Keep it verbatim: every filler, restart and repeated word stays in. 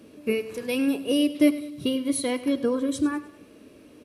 Buitenlingen eten, geef de suikerdoos smaak.